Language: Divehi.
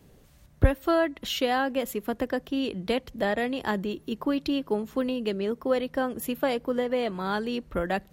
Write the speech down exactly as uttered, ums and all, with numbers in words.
ޕްރެފަރޑް ޝެއަރގެ ސިފަތަކަކީ ޑެޓް ދަރަނި އަދި އިކުއިޓީ ކުންފުނީގެ މިލްކުވެރިކަން ސިފަ އެކުލެވޭ މާލީ ޕްރޮޑަކްޓް